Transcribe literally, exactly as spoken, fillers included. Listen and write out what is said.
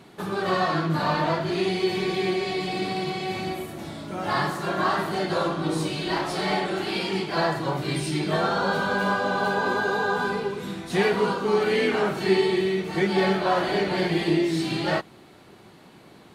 Transformați de Domnul și la ceruri ridicați vom fi și noi. Ce bucurii vor fi când El va reveni și la